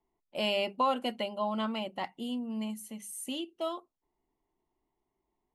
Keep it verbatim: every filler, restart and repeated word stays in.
eh, porque tengo una meta y necesito